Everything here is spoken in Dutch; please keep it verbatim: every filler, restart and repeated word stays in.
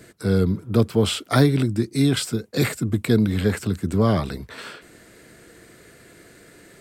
Um, dat was eigenlijk de eerste echte bekende gerechtelijke dwaling.